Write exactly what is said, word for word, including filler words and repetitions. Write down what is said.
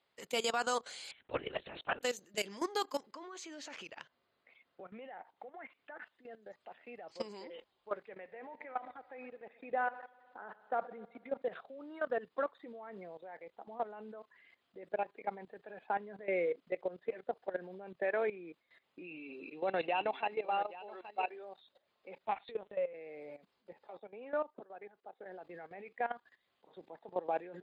te ha llevado por diversas partes del mundo. ¿Cómo, cómo ha sido esa gira? Pues mira, ¿cómo está siendo esta gira? Porque, uh-huh. porque me temo que vamos a seguir de gira hasta principios de junio del próximo año. O sea, que estamos hablando de prácticamente tres años de, de conciertos por el mundo entero y, y, y bueno, ya nos ha llevado ya por varios espacios de, de Estados Unidos, por varios espacios en Latinoamérica, por supuesto por varios